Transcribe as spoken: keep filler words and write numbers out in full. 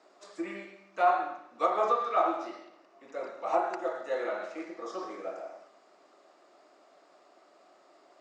स्त्री तार गर्भजंतु होची बाहर को जगह से प्रसव हो गला।